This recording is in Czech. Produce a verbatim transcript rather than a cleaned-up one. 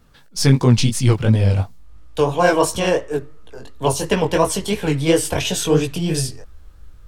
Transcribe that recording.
syn končícího premiéra. Tohle je vlastně, vlastně ty motivace těch lidí je strašně složitý vz...